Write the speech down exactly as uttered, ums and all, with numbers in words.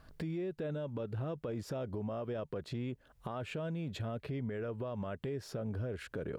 વ્યક્તિએ તેના બધા પૈસા ગુમાવ્યા પછી આશાની ઝાંખી મેળવવા માટે સંઘર્ષ કર્યો.